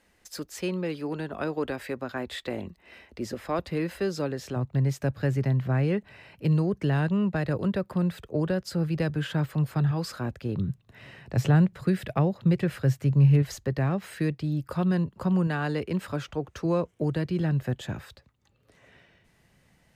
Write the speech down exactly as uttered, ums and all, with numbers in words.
zu zehn Millionen Euro dafür bereitstellen. Die Soforthilfe soll es laut Ministerpräsident Weil in Notlagen bei der Unterkunft oder zur Wiederbeschaffung von Hausrat geben. Das Land prüft auch mittelfristigen Hilfsbedarf für die kommunale Infrastruktur oder die Landwirtschaft.